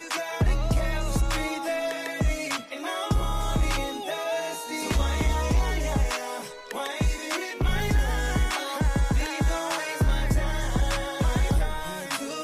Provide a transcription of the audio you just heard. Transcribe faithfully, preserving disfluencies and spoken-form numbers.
got a chemistry dirty, and I'm horny and thirsty. So why, yeah, yeah, yeah, yeah. Why even hit my line? Please don't waste my time. My time to